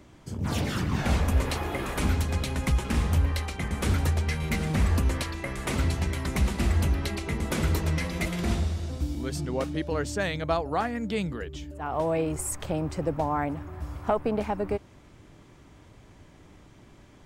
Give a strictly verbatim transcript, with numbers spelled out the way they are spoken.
Listen to what people are saying about Ryan Gingrich. I always came to the barn hoping to have a good